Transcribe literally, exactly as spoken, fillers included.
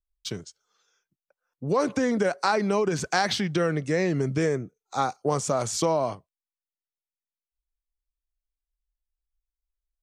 One thing that I noticed actually during the game, and then I, once I saw